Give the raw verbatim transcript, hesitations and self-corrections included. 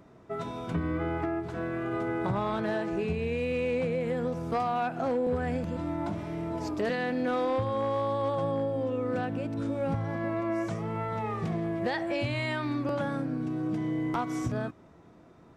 On a hill far away stood an old rugged cross, the emblem of